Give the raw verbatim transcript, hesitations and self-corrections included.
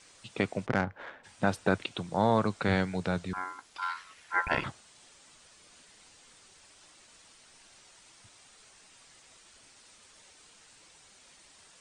quer comprar na cidade que tu mora, ou quer mudar de... Aí.